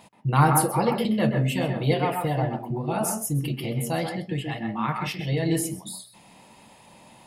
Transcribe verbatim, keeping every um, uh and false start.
Nahezu alle Kinderbücher Vera Ferraguras sind gekennzeichnet durch einen magischen Realismus.